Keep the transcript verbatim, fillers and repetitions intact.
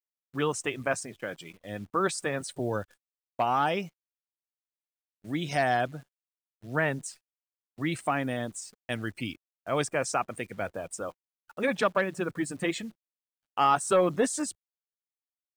real estate investing strategy. And BRRRR stands for buy, rehab, rent, refinance, and repeat. I always got to stop and think about that. So I'm going to jump right into the presentation. Uh, so this is